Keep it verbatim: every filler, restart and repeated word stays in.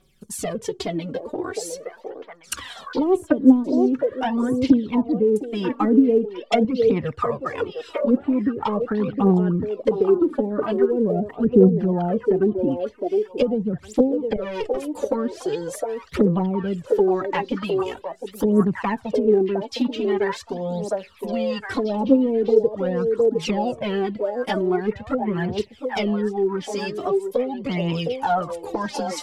since attending the course. Last but not least, I want to introduce the R D H Educator Program, which will be offered on the day before Under One Roof, which is July seventeenth. It is a full day of courses provided for academia. For the faculty members teaching at our schools, we collaborated with Gel Ed and Learn to Prevent, and you will receive a full day of courses